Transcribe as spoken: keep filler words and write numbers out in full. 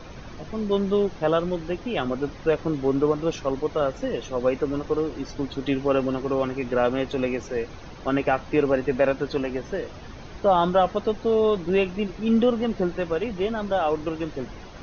এখন বন্ধু খেলার মধ্যে কি আমাদের তো এখন বন্ধু বান্ধবের স্বল্পতা আছে, সবাই তো মনে করো স্কুল ছুটির পরে মনে করো অনেকে গ্রামে চলে গেছে, অনেকে আত্মীয়র বাড়িতে বেড়াতে চলে গেছে। তো আমরা আপাতত দু একদিন ইনডোর গেম খেলতে পারি, দেন আমরা আউটডোর গেম খেলতে